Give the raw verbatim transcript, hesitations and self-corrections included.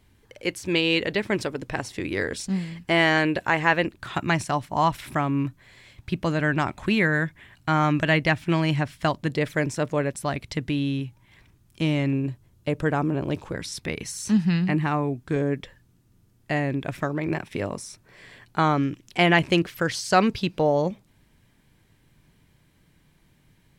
It's made a difference over the past few years. Mm. And I haven't cut myself off from people that are not queer, um, but I definitely have felt the difference of what it's like to be in a predominantly queer space mm-hmm. and how good and affirming that feels. Um, and I think for some people,